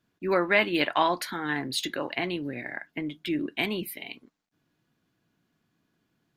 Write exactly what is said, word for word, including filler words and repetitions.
You are ready at all times to go anywhere and do anything.